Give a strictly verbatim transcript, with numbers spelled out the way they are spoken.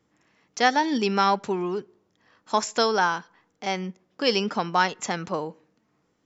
Jalan Limau Purut Hostel Lah and Guilin Combined Temple